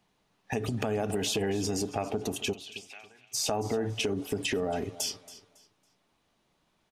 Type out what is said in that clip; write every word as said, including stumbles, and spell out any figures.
Heckled by adversaries as a puppet of Joseph Stalin, Salberg joked that you're right.